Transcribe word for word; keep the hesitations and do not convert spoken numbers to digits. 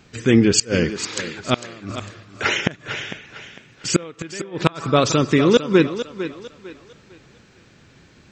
thing to say. Um, so today we'll talk about something a little bit